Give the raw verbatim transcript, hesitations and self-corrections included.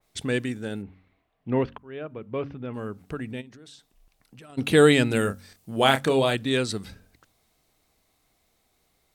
maybe than North Korea, but both of them are pretty dangerous. John Kerry and their wacko ideas of